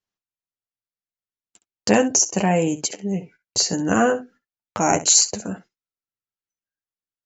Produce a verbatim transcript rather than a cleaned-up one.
тент строительный цена качество